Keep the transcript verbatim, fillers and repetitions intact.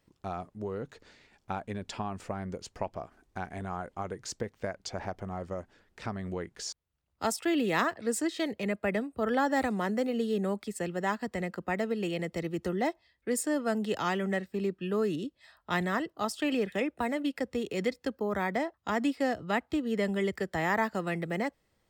uh, work uh, in a time frame that's proper. Uh, and I, I'd expect that to happen over coming weeks. Australia recession எனப்படும் பொருளாதார மந்தநிலையை நோக்கி செல்வதாக தனக்கு படவில்லை என தெரிவித்துள்ள ரிசர்வ் வங்கி ஆளுநர் பிலிப் லோயி, ஆனால் ஆஸ்திரேலியர்கள் பணவீக்கத்தை எதிர்த்து போராட அதிக வட்டி வீதங்களுக்கு தயாராக வேண்டுமென